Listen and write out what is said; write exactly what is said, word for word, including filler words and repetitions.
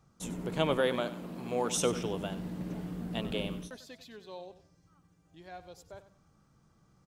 It's become a very much more social event, Endgames. You're six years old. You have a spec.